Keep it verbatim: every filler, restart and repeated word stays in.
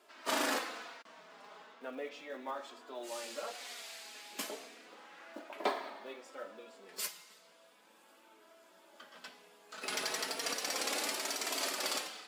Now make sure your marks are still lined up. They can start loosening.